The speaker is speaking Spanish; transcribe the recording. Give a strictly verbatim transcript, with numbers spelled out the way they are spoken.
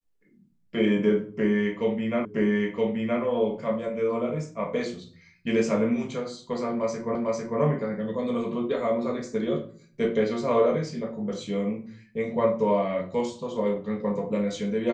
pe- de- pe- combinan, pe- combinan o cambian de dólares a pesos y les salen muchas cosas más, econo- más económicas. En cambio, cuando nosotros viajamos al exterior, de pesos a dólares y la conversión en cuanto a costos o en cuanto a planeación de viaje